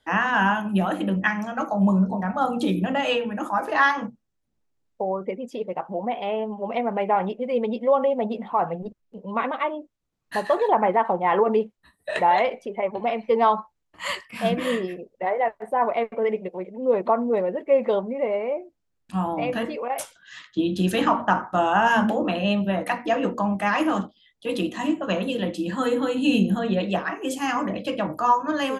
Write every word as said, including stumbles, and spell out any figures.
À, dở thì đừng ăn, nó còn mừng, nó còn cảm ơn chị nó đó em, mà nó khỏi phải ăn. Thôi thế thì chị phải gặp bố mẹ em. Bố mẹ em là mày đòi nhịn cái gì mày nhịn luôn đi, mày nhịn hỏi mày nhịn mãi mãi đi. Mà tốt nhất là mày ra khỏi nhà luôn đi. Đấy, chị thấy bố mẹ em cưng không? Em thì đấy là sao mà em có thể địch được với những người con người mà rất ghê gớm như thế. Ồ, Em thế chịu đấy. chị chị phải học tập ờ, bố mẹ em về cách giáo dục con cái thôi, chứ chị thấy có vẻ như là chị hơi hơi hiền hơi dễ dãi hay sao để cho chồng con nó leo